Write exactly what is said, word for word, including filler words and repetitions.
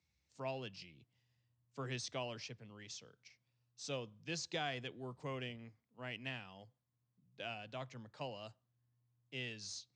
nephrology for his scholarship and research. So this guy that we're quoting right now, uh, Doctor McCullough, is